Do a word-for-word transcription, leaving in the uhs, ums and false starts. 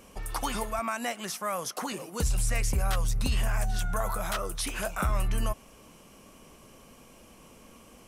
Quick. Why my necklace froze? Quick. With some sexy hoes. Get. I just broke a hoe. Cheat. I don't do no.